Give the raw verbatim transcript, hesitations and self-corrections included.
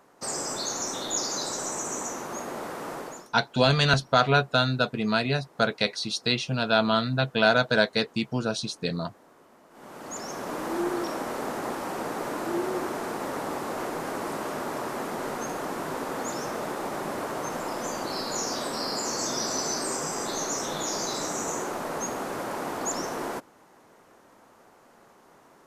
Actualment es parla tant de primàries perquè existeix una demanda clara per aquest tipus de sistema.